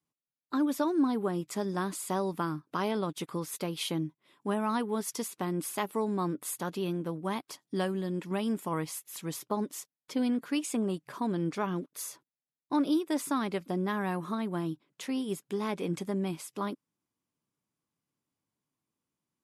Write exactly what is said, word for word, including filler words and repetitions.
I was on my way to La Selva Biological Station, where I was to spend several months studying the wet, lowland rainforest's response to increasingly common droughts. On either side of the narrow highway, trees bled into the mist like